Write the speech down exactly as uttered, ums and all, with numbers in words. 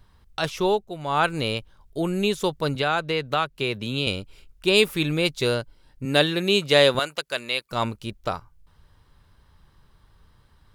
अशोक कुमार ने उन्नी सौ पंजाह् दे द्हाके दियें केईं फिल्में च नलिनी जयवंत कन्नै कम्म कीता।